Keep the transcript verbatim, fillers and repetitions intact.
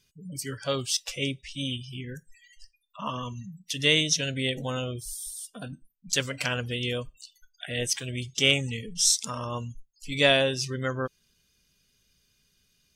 with your host K P here. Um, today is going to be one of a different kind of video. It's going to be game news. Um, if you guys remember